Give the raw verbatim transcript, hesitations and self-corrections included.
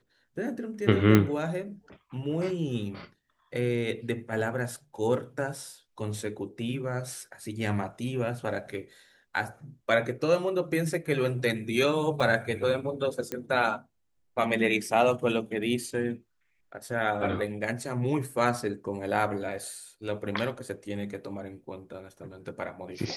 Telegram tiene un Ujú. lenguaje muy eh, de palabras cortas, consecutivas, así llamativas, para que, as- para que todo el mundo piense que lo entendió, para que todo el mundo se sienta familiarizado con lo que dice. O sea, le Claro. engancha muy fácil con el habla. Es lo primero que se tiene que tomar en cuenta, honestamente, para Sí, modificar.